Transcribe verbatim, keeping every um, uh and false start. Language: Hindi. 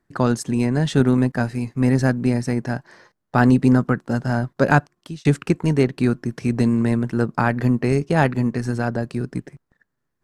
कॉल्स लिए ना शुरू में काफ़ी, मेरे साथ भी ऐसा ही था। पानी पीना पड़ता था। पर आपकी शिफ्ट कितनी देर की होती थी दिन में, मतलब आठ घंटे या आठ घंटे से ज़्यादा की होती थी?